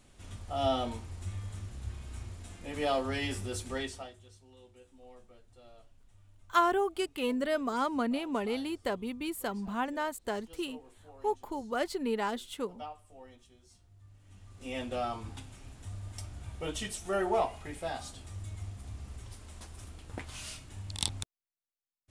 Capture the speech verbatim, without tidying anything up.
Um, maybe I'll raise this brace height just a little bit more, but uh, આરોગ્ય કેન્દ્રમાં મને મળેલી તબીબી સંભાળના સ્તરથી હું ખૂબ જ નિરાશ છું. about four inches, and um, but it shoots very well, pretty fast.